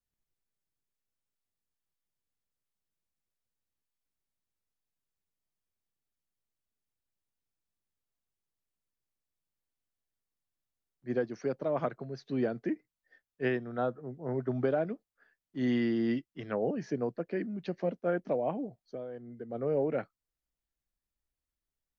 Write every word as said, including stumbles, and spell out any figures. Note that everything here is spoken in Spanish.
Mira, yo fui a trabajar como estudiante en una, un, un verano y, y no, y se nota que hay mucha falta de trabajo, o sea, en- de mano de obra.